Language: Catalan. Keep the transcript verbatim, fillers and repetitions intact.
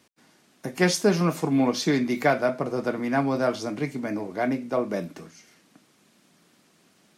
Aquesta és una formulació indicada per determinar models d'enriquiment orgànic del bentos.